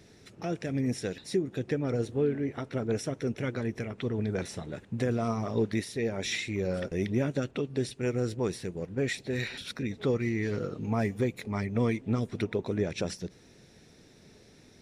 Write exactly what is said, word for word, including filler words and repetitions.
Alte amenințări. Sigur că tema războiului a traversat întreaga literatură universală. De la Odiseea și uh, Iliada, tot despre război se vorbește. Scriitorii uh, mai vechi, mai noi, n-au putut ocoli această